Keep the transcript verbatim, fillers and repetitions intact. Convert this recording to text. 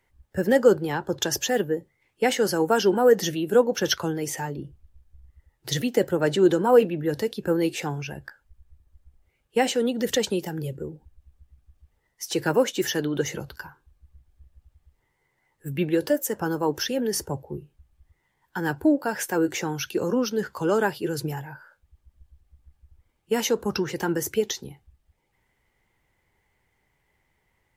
Pewnego dnia, podczas przerwy, Jasio zauważył małe drzwi w rogu przedszkolnej sali. Drzwi te prowadziły do małej biblioteki pełnej książek. Jasio nigdy wcześniej tam nie był. Z ciekawości wszedł do środka. W bibliotece panował przyjemny spokój, a na półkach stały książki o różnych kolorach i rozmiarach. Jasio poczuł się tam bezpiecznie.